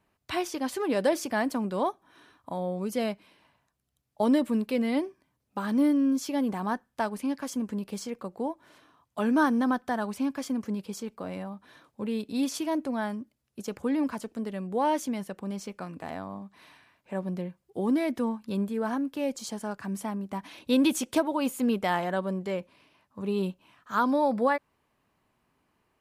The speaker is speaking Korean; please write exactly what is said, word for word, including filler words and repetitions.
스물여덟 시간, 스물여덟 시간 정도. 어, 이제 어느 분께는 많은 시간이 남았다고 생각하시는 분이 계실 거고 얼마 안 남았다라고 생각하시는 분이 계실 거예요. 우리 이 시간 동안 이제 볼륨 가족분들은 뭐 하시면서 보내실 건가요? 여러분들 오늘도 옌디와 함께 해주셔서 감사합니다. 옌디 지켜보고 있습니다. 여러분들 우리 아모 뭐 할